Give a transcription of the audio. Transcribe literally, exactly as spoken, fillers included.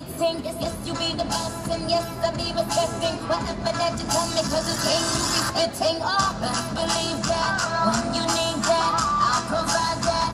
Yes, yes, you be the boss, and yes, I be respecting whatever that you tell me, cause it's king, you be spitting. Oh, best believe that, when you need that, I'll provide that.